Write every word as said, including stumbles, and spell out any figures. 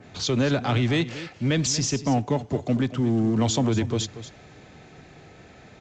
personnel arriver, même si ce n'est pas encore pour combler tout l'ensemble des postes.